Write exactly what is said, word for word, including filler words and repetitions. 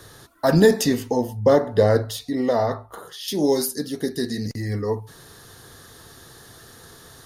A native of Baghdad, Iraq, she was educated in Europe.